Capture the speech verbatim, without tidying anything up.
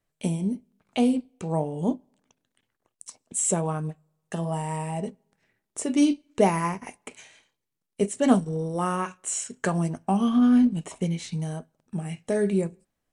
in April. So I'm glad to be back. It's been a lot going on with finishing up my third year